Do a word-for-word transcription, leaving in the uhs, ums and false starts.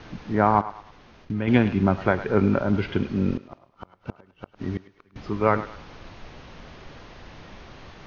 ja, Mängeln, die man vielleicht in einem bestimmten Charaktereigenschaften mitbringt, zu sagen.